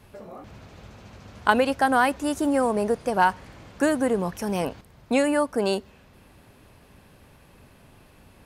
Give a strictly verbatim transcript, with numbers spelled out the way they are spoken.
アメリカの アイティー 企業をめぐっては、グーグルも去年、ニューヨークに